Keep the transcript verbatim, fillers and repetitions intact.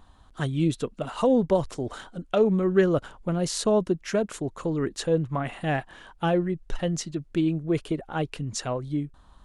I used up the whole bottle, and oh Marilla, when I saw the dreadful colour it turned my hair, I repented of being wicked, I can tell you.